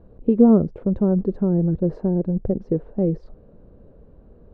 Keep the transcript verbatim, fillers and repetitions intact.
He glanced from time to time at her sad and pensive face.